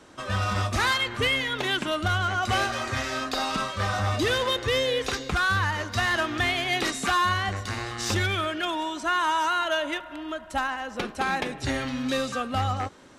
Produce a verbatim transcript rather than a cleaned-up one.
Tiny Tim is a lover. You will be surprised that a man his size sure knows how to hypnotize. A Tiny Tim is a lover.